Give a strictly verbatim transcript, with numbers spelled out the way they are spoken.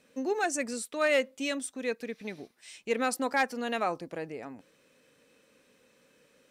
Teisingumas egzistuoja tiems, kurie turi pinigų. Ir mes nuo Katino ne veltui pradėjom.